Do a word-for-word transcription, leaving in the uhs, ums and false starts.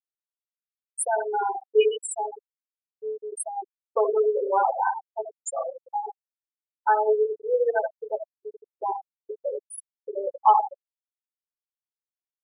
some uh, maybe some maybe some photos or all that kind of stuff. I really like to get that because they're awesome.